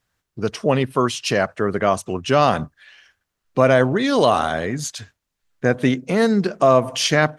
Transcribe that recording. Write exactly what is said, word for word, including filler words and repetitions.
the twenty-first chapter of the Gospel of John. But I realized that the end of chapter